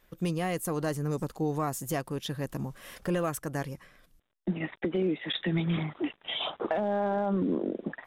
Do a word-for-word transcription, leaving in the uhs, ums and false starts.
мяняецца ў дадзеным выпадку у вас, дзякуючы гэтаму? Калі ласка, Дар'я. Я спадзяюся, што мяняецца.